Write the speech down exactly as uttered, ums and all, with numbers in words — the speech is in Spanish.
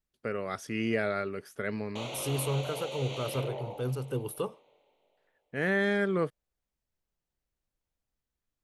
pero así a lo extremo, ¿no? Sí, son casa como casa recompensas. ¿Te gustó? Eh, los